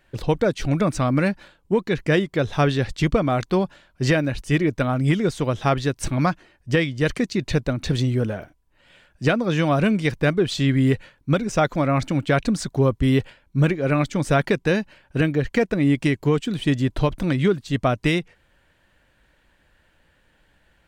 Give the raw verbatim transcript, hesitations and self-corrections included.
Hopta Chongzheng Tsangmar, Worker Gaika Labja Jipa Marto, Janer Zirig Tang Ilga Labja Tsangma, Jay Yarkachi Chetang Chibjin Yola. Janag Jung Arangir Tambib Shibi, Merg Sakon Ranchung Chatum Skopi, Merg Ranchung Sakete, Ranger Ketang Yiki Kochul Fiji Toptang Yul Chipate,